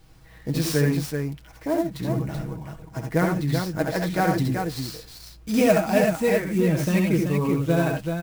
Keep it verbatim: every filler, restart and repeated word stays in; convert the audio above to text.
and just say, just say, I gotta do another one. I gotta do, I, I, I gotta do, gotta do this. Yeah, I think, yeah, thank you for that.